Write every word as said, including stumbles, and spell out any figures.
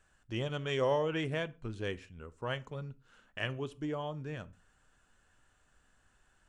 The enemy already had possession of Franklin and was beyond them.